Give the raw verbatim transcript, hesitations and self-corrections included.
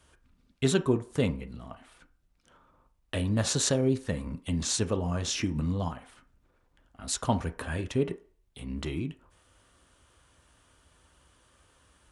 is a good thing in life, a necessary thing in civilized human life, as complicated, indeed,